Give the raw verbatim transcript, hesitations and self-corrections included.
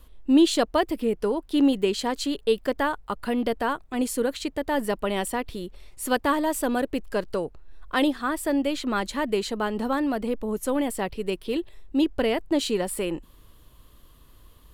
मी शपथ घेतो की मी देशाची एकता, अखंडता आणि सुरक्षितता जपण्यासाठी स्वतःला समर्पित करतो आणि हा संदेश माझ्या देशबांधवांमध्ये पोहोचवण्यासाठी देखील मी प्रयत्नशील असेन.